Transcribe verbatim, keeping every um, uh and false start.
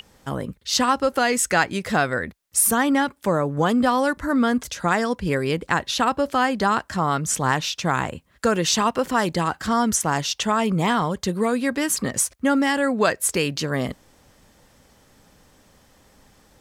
Shopify's got you covered. Sign up for a one dollar per month trial period at shopify.com slash try. Go to shopify.com slash try now to grow your business, no matter what stage you're in.